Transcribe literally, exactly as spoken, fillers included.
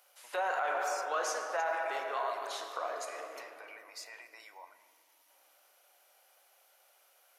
That I wasn't that big on, which surprised me.